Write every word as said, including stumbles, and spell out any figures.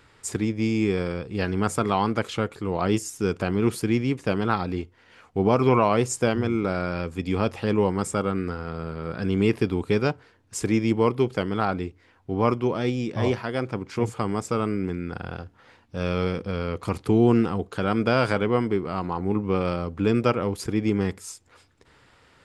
ثري دي، آه، يعني مثلا لو عندك شكل وعايز تعمله ثري دي بتعملها عليه. وبرضه لو عايز تعمل آه، فيديوهات حلوة مثلا انيميتد وكده، ثري دي برضه بتعملها عليه. وبرضه اي اي اه. حاجة انت بتشوفها مثلا من آه، آه، آه، كرتون او الكلام ده غالبا بيبقى معمول ببلندر او ثري دي ماكس.